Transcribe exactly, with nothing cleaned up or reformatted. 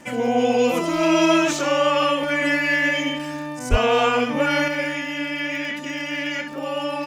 父子圣灵三位一体同